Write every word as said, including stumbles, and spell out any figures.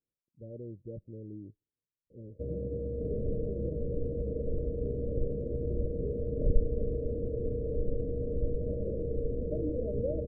that is definitely uh,